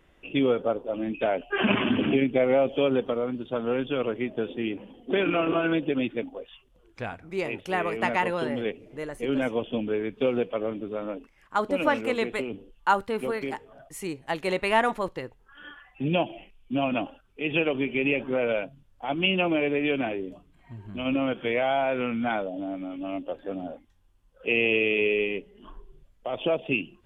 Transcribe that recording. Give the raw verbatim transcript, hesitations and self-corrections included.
Archivo departamental. Estoy encargado todo el departamento de San Lorenzo de registro civil, pero normalmente me dicen juez. Claro. Bien, es, claro, está a cargo de, de la situación. Es una costumbre de todo el departamento de San Lorenzo. ¿A usted bueno, fue al que le pe... que, a usted fue que... sí, al que le pegaron fue a usted? No, no, no. Eso es lo que quería aclarar. A mí no me agredió nadie. Uh-huh. No, no me pegaron nada, no, no, no me pasó nada. Eh, pasó así.